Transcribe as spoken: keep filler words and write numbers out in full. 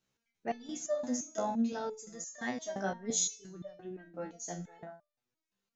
When he saw the storm clouds in the sky, Jagga wished he would have remembered his umbrella.